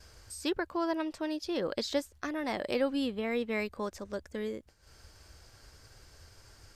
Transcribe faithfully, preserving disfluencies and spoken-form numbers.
super cool that I'm twenty-two. It's just, I don't know, it'll be very, very cool to look through